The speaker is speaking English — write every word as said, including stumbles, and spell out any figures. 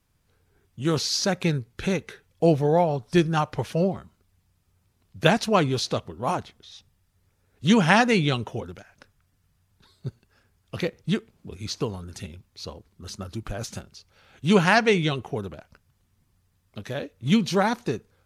your second pick overall did not perform. That's why you're stuck with Rodgers. You had a young quarterback. okay, you well, he's still on the team, so let's not do past tense. You have a young quarterback. Okay? You drafted